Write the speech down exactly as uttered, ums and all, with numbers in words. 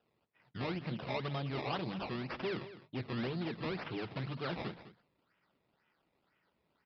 Or you can call them on your auto insurance too. You can name your choice here from Progressive.